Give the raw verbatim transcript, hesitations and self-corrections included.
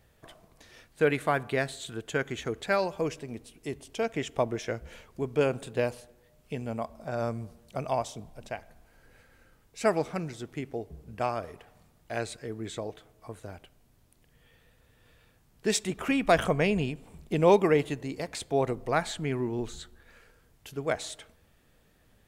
thirty-five guests at a Turkish hotel hosting its, its Turkish publisher were burned to death in an, um, an arson attack. Several hundreds of people died as a result of that. This decree by Khomeini inaugurated the export of blasphemy rules to the West.